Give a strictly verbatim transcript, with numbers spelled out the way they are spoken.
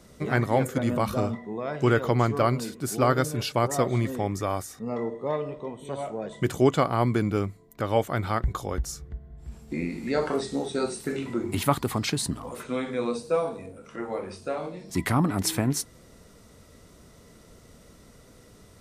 Ein Raum für die Wache, wo der Kommandant des Lagers in schwarzer Uniform saß. Mit roter Armbinde, darauf ein Hakenkreuz. Ich wachte von Schüssen auf. Sie kamen ans Fenster